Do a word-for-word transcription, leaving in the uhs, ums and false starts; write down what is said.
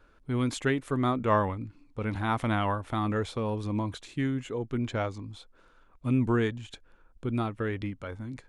We went straight for Mount Darwin, but in half an hour found ourselves amongst huge open chasms, unbridged, but not very deep, I think.